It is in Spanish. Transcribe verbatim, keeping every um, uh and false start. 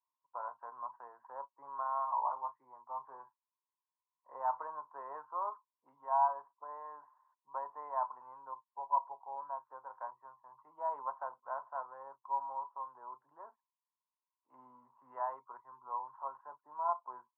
para hacer, no sé, séptima o algo así. Entonces, eh, apréndete esos y ya después vete aprendiendo poco a poco una que otra canción sencilla y vas a, vas a ver cómo son de útiles. Y si hay, por ejemplo, un sol séptima, pues